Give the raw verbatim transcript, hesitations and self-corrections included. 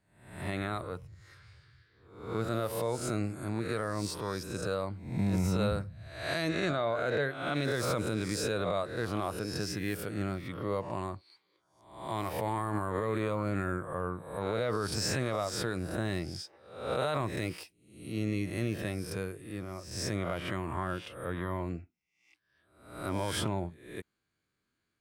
hang out with with enough folks, and, and we get our own stories to tell. Mm-hmm. It's uh, and you know, there. I mean, there's something to be said about there's an authenticity if you know if you grew up on a on a farm or rodeoing or, or or whatever to sing about certain things. But I don't think you need anything to you know to sing about your own heart or your own emotional